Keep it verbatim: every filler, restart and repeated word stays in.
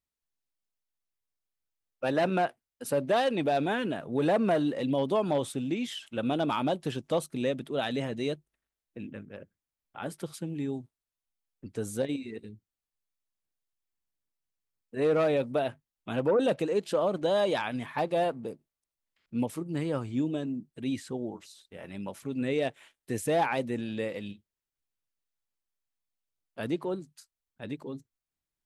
فلما صدقني بامانه، ولما ال- الموضوع ما وصليش، لما انا ما عملتش التاسك اللي هي بتقول عليها ديت، ال- ال- عايز تخصم لي يوم؟ انت ازاي؟ ايه رايك بقى؟ ما انا بقول لك الاتش ار ده يعني حاجه ب... المفروض ان هي هيومن ريسورس، يعني المفروض ان هي تساعد ال... ال... اديك قلت اديك قلت